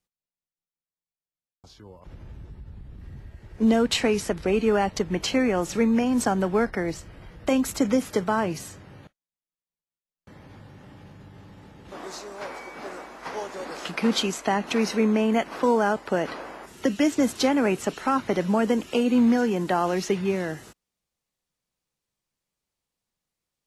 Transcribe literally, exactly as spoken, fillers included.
No trace of radioactive materials remains on the workers, thanks to this device. Kikuchi's factories remain at full output. The business generates a profit of more than eighty million dollars a year.